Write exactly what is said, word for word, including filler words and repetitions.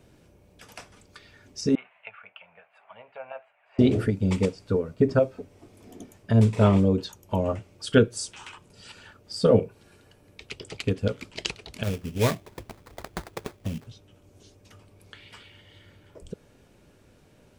See if we can get on internet, see if we can get to our GitHub and download our scripts. So GitHub L D one and